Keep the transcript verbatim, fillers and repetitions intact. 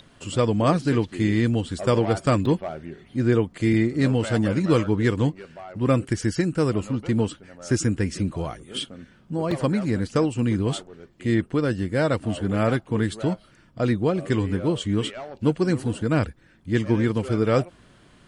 usado más de lo que hemos estado gastando y de lo que hemos añadido al gobierno durante sesenta de los últimos sesenta y cinco años. No hay familia en Estados Unidos que pueda llegar a funcionar con esto, al igual que los negocios no pueden funcionar y el gobierno federal